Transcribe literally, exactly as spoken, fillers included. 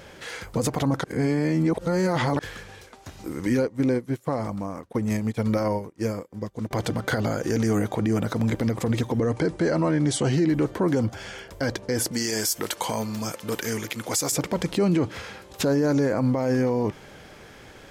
Wazapata makala yenye ya hala ya vile vifaa kwenye mitandao ya ambako unapata makala yaliyorekodiwa, na kama ungependa kutuandikia kwa barua pepe, anwani ni swahili dot program at s b s dot com dot a u. Lakini kwa sasa tupate kionjo cha yale ambayo